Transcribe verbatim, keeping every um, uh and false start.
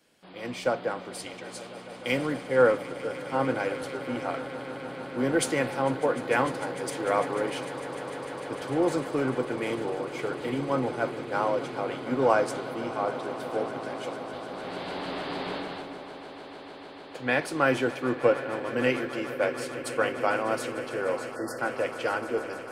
and shutdown procedures, and repair of the common items for V HUD. We understand how important downtime is to your operation. The tools included with the manual will ensure anyone will have the knowledge how to utilize the V HUD to its full potential. To maximize your throughput and eliminate your defects in spraying vinyl ester materials, please contact John Goodman